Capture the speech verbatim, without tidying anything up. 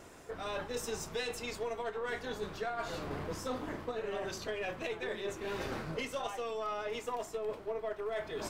Uh, this is Vince, he's one of our directors, and Josh is somewhere playing on this train, I think. There he is. He's also uh, he's also one of our directors.